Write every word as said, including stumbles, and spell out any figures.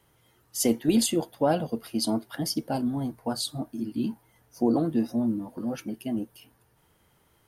Cette huile sur toile représente principalement un poisson ailé volant devant une horloge mécanique.